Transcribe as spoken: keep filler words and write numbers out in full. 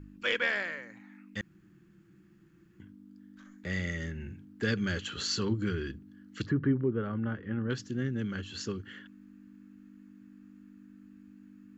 baby. And that match was so good. For two people that I'm not interested in, that match was so